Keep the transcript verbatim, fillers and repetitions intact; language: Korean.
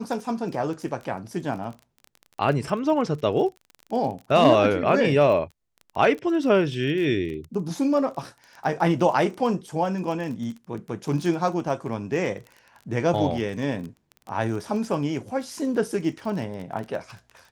항상 삼성 갤럭시밖에 안 쓰잖아. 아니 삼성을 샀다고? 어, 야, 당연하지. 아니 왜? 야, 아이폰을 사야지. 너 무슨 말을? 아, 아니, 아니, 너 아이폰 좋아하는 거는 이, 뭐, 뭐 존중하고 다 그런데 내가 어. 보기에는 아유 삼성이 훨씬 더 쓰기 편해. 아, 이게